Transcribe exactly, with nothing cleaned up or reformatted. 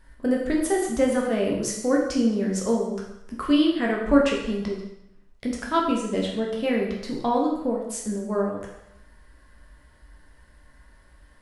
When the Princess Desirée was fourteen years old, the Queen had her portrait painted, and copies of it were carried to all the courts in the world.